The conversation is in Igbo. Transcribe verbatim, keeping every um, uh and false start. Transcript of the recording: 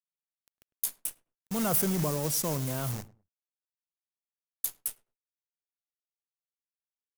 Mụ na Femi gbara ọsọ ụnyaahụ.